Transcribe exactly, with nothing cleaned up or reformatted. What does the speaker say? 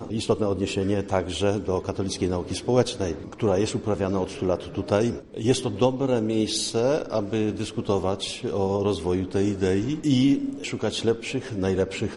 istotne odniesienie także do katolickiej nauki społecznej, która jest uprawiana od stu lat tutaj. Jest to dobre miejsce, aby dyskutować o rozwoju tej idei i szukać lepszych, najlepszych